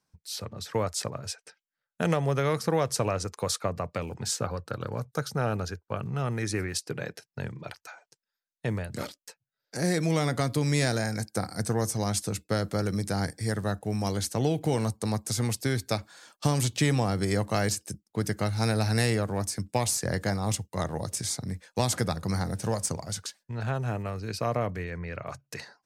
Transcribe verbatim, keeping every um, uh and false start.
sanoisi ruotsalaiset. En ole muuten, onko ruotsalaiset koskaan tapellut missään hotelleilla. Ottaako ne aina sitten vaan, ne on niin sivistyneitä, että ne ymmärtää, että ei meidän tarvitse. Ei mulla ainakaan tule mieleen, että, että ruotsalaiset olisi pööpöily mitään hirveän kummallista lukuun ottamatta semmoista yhtä Hamza Chimaevia, joka ei sitten kuitenkaan, hänellähän ei ole Ruotsin passia eikä enää asukaan Ruotsissa, niin lasketaanko me hänet ruotsalaiseksi? No hänhän on siis Arabi-emiraatti